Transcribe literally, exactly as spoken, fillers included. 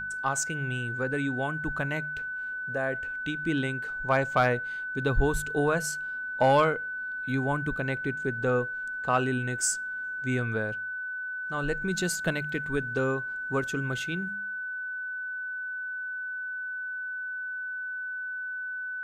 asking me whether you want to connect that T P-Link Wi-Fi with the host O S or you want to connect it with the Kali Linux VMware. Now let me just connect it with the virtual machine.